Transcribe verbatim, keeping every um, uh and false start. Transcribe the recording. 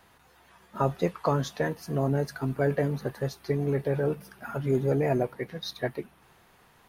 Object constants known as compile time, such as string literals, are usually allocated static.